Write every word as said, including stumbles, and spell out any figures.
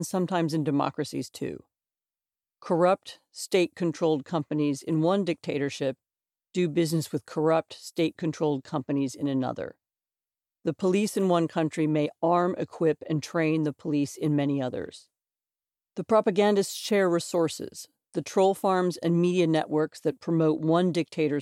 sometimes in democracies too. Corrupt, state-controlled companies in one dictatorship do business with corrupt, state-controlled companies in another. The police in one country may arm, equip, and train the police in many others. The propagandists share resources. The troll farms and media networks that promote one dictator's